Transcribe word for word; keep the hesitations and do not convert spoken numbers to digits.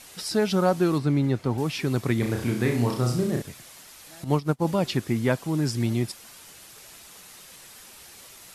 Все ж радує розуміння того, що неприємних людей можна змінити. Можна побачити, як вони змінюють